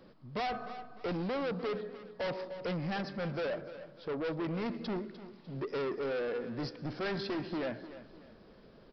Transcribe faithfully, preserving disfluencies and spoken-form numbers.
but a little bit of enhancement there. So what we need to uh, uh, differentiate here